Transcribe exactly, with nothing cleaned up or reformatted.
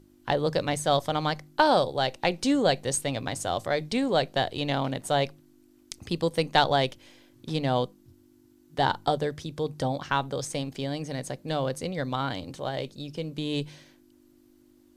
I look at myself and I'm like, oh, like I do like this thing of myself, or I do like that, you know, and it's like people think that like, you know, that other people don't have those same feelings. And it's like, no, it's in your mind. Like you can be